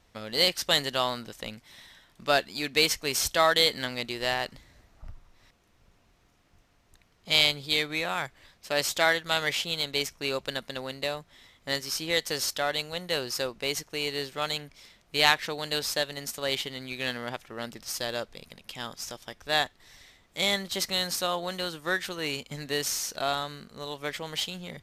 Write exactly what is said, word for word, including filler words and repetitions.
mode. It explains it all in the thing. But you'd basically start it, and I'm going to do that. And here we are. So I started my machine and basically opened up in a window. And as you see here, it says starting Windows. So basically it is running the actual Windows seven installation, and you're going to have to run through the setup, make an account, stuff like that. And it's just going to install Windows virtually in this um, little virtual machine here.